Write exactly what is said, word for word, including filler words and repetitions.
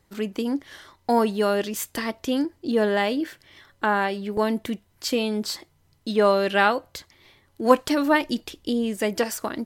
everything, or you're restarting your life, uh, you want to change your route, whatever it is, I just want